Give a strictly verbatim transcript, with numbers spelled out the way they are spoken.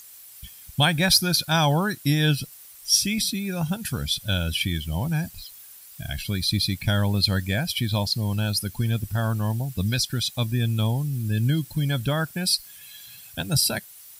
My guest this hour is Cece the Huntress, as she is known as. Actually, Cece Carroll is our guest. She's also known as the Queen of the Paranormal, the Mistress of the Unknown, the new Queen of Darkness, and the sec